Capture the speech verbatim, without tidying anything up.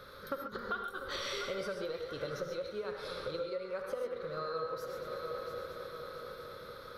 E mi sono divertita, mi sono divertita e li voglio ringraziare perché mi hanno dato